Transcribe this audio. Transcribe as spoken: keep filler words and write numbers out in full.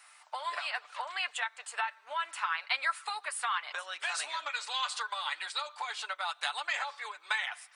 Only, yeah. ob- only objected to that one time, and you're focused on it. Billy this Cunningham. Woman has lost her mind. There's no question about that. Let me help you with math.